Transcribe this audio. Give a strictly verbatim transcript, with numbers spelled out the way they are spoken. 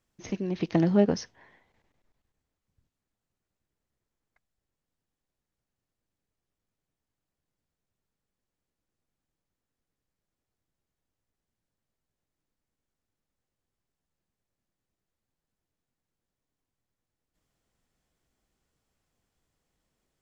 significan los juegos.